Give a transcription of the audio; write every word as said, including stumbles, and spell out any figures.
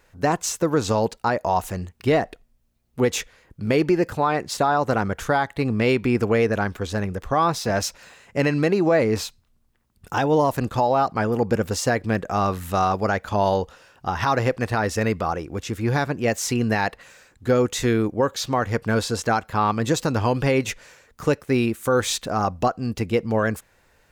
That's the result I often get, which may be the client style that I'm attracting, may be the way that I'm presenting the process. And in many ways, I will often call out my little bit of a segment of uh, what I call uh, How to Hypnotize Anybody, which if you haven't yet seen that, go to work smart hypnosis dot com and just on the homepage, click the first uh, button to get more info.